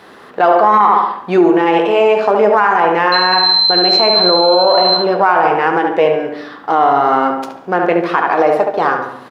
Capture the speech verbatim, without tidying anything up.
แล้วก็อยู่ในเอ๊ะเขาเรียกว่าอะไรนะมันไม่ใช่พะโล้เอ๊ะเขาเรียกว่าอะไรนะมันเป็นเอ่อมันเป็นผัดอะไรสักอย่าง